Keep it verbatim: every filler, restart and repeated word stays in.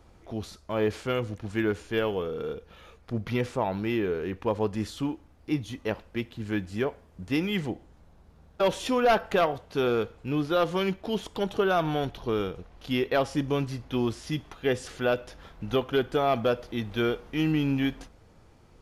course en F un, vous pouvez le faire euh, pour bien farmer euh, et pour avoir des sauts et du R P qui veut dire des niveaux. Alors sur la carte, euh, nous avons une course contre la montre euh, qui est R C Bandito, six press flat, donc le temps à battre est de une minute